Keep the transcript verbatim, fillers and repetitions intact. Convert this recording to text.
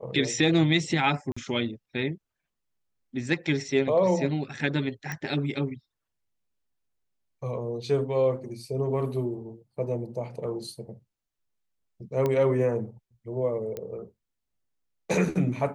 اه. كريستيانو وميسي عافوا شويه، فاهم؟ بالذات كريستيانو اه. كريستيانو اخدها من تحت قوي قوي. آه، شايف بقى كريستيانو برضو خدها من تحت أوي الصراحة، أوي أوي يعني. اللي هو حتى